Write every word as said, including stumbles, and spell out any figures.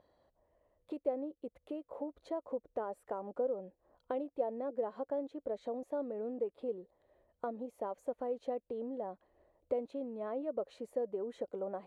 की त्यांनी इतके खूपच्या खूप तास काम करून आणि त्यांना ग्राहकांची प्रशंसा मिळून देखील आम्ही साफसफाईच्या टीमला त्यांची न्याय्य बक्षिसं देऊ शकलो नाही.